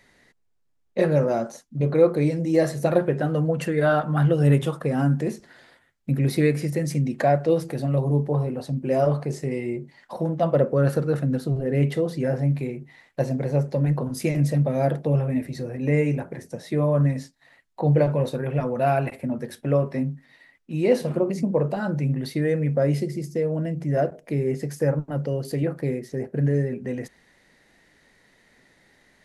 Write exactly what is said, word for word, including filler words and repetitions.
Es verdad, yo creo que hoy en día se están respetando mucho ya más los derechos que antes. Inclusive existen sindicatos que son los grupos de los empleados que se juntan para poder hacer defender sus derechos y hacen que las empresas tomen conciencia en pagar todos los beneficios de ley, las prestaciones, cumplan con los horarios laborales, que no te exploten. Y eso creo que es importante. Inclusive en mi país existe una entidad que es externa a todos ellos, que se desprende del, del